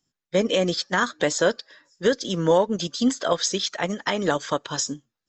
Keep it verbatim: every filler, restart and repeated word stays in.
Wenn er nicht nachbessert, wird ihm morgen die Dienstaufsicht einen Einlauf verpassen.